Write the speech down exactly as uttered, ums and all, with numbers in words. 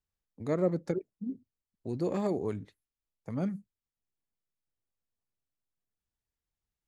جرب الطريقة دي ودوقها وقول لي. تمام.